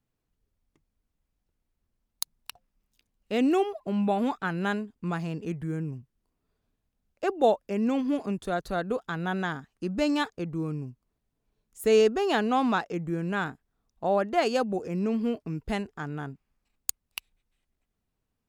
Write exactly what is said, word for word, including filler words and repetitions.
Enum mbɔho anan ma hɛn aduonum. Ebɔ enum ho ntoatoado anan a, ibenya aduonum. Sɛ yebenya nɔma aduonu a, ɔwɔ dɛ yɛbɔ enum ho mpɛn anan.